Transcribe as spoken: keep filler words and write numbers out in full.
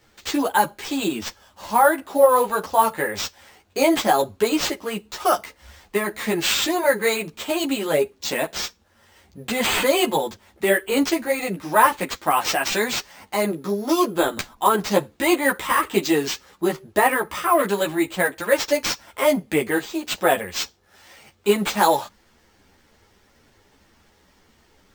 To appease hardcore overclockers, Intel basically took their consumer-grade Kaby Lake chips, disabled their integrated graphics processors, and glued them onto bigger packages with better power delivery characteristics and bigger heat spreaders. Intel